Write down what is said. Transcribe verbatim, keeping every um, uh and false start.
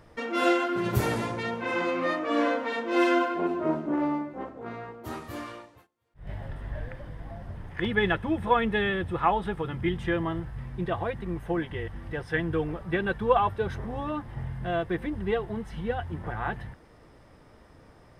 Liebe Naturfreunde zu Hause vor den Bildschirmen, in der heutigen Folge der Sendung Der Natur auf der Spur äh, befinden wir uns hier in Prad